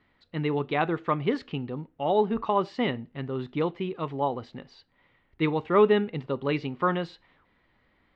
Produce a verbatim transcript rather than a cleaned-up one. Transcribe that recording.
and they will gather from his kingdom all who cause sin and those guilty of lawlessness. They will throw them into the blazing furnace,